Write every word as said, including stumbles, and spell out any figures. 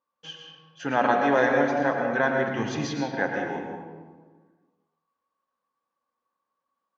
Su narrativa demuestra un gran virtuosismo creativo.